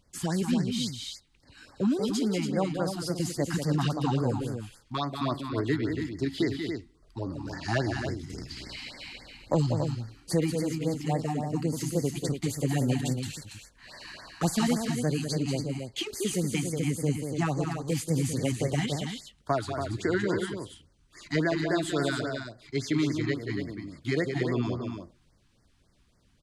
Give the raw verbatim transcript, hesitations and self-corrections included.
sahibiymiş. Onun için de Londra Sosyetesi'ne katılma hakkı oluyor. Banknot öyle bir bildir ki onunla her yere gidilir. Oğlum, söylediğiniz biletlerden bugün sizde de birçok desteler mevcuttur. Asalet kızları içinde kim sizin destenizi yahut destenizi reddeder? Farz edelim ki öyle olsun. Evlendikten sonra eşimin gerek benim, gerek oğlum